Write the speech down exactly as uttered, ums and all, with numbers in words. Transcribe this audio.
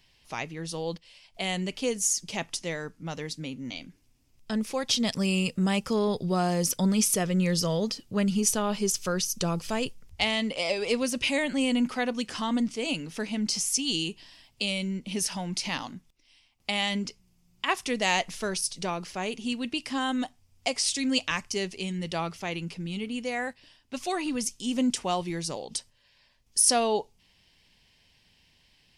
five years old, and the kids kept their mother's maiden name. Unfortunately, Michael was only seven years old when he saw his first dogfight. And it was apparently an incredibly common thing for him to see in his hometown. And after that first dogfight, he would become extremely active in the dogfighting community there before he was even twelve years old. So